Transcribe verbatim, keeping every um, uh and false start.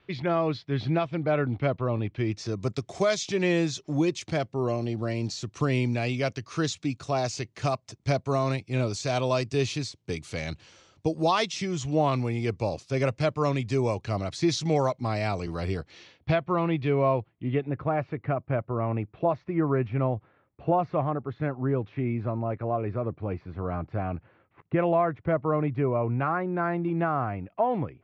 knows there's nothing better than pepperoni pizza, but the question is, which pepperoni reigns supreme? Now, you got the crispy, classic cupped pepperoni, you know, the satellite dishes. Big fan. But why choose one when you get both? They got a pepperoni duo coming up. See, this is more up my alley right here. Pepperoni duo, you're getting the classic cup pepperoni, plus the original, plus one hundred percent real cheese, unlike a lot of these other places around town. Get a large pepperoni duo, nine ninety-nine only